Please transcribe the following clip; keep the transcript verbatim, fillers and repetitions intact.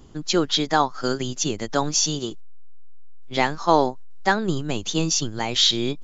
就知道和理解的东西。然后，当你每天醒来时，